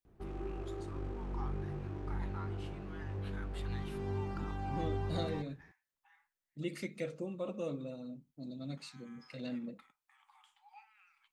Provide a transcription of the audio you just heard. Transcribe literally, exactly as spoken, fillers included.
مستصعب الواقع، لأن الواقع احنا عايشينه يعني، فمش هنعيش في الواقع. ايوه. ليك في الكرتون برضه ولا ولا مالكش في الكلام ده؟ الكرتون